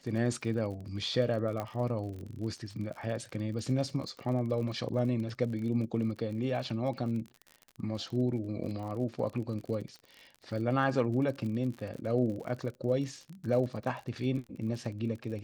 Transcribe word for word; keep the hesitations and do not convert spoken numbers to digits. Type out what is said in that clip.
وسط ناس كده ومش شارع بقى، لأ حارة ووسط س حياة سكنية، بس الناس م سبحان الله وما شاء الله يعني الناس كانت بتيجي له من كل مكان، ليه؟ عشان هو كان مشهور و ومعروف وأكله كان كويس. فاللي أنا عايز أقوله لك إن أنت لو أكلك كويس، لو فتحت فين الناس هتيجي لك كده،